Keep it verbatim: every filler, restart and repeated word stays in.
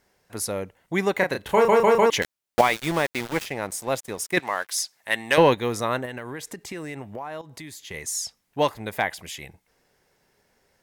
episode, we look at the toilet torture, why you might be wishing on celestial skid marks, and Noah goes on an Aristotelian wild deuce chase. Welcome to Fax Machine.